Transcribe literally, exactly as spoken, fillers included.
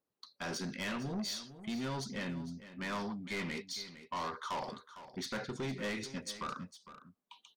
as in animals, females and male gametes are called, respectively, eggs and sperm.